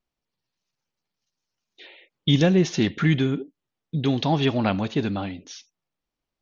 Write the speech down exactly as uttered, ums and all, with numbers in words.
Il a laissé plus de dont environ la moitié de Marines.